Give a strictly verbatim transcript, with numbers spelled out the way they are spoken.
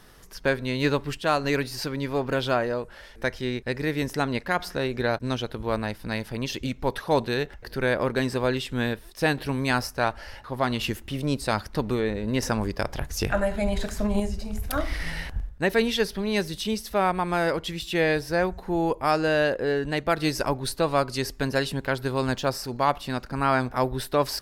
pewnie niedopuszczalne i rodzice sobie nie wyobrażają takiej gry, więc dla mnie Capsley, gra noża to była naj, najfajniejsza i podchody, które organizowaliśmy w centrum miasta, chowanie się w piwnicach, to były niesamowite atrakcje. A najfajniejsze wspomnienie z dzieciństwa? Najfajniejsze wspomnienia z dzieciństwa mamy oczywiście z Ełku, ale y, najbardziej z Augustowa, gdzie spędzaliśmy każdy wolny czas u babci nad kanałem augustowskim.